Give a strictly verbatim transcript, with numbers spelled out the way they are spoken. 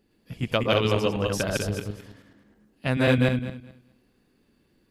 he thought that was a little excessive. And then, then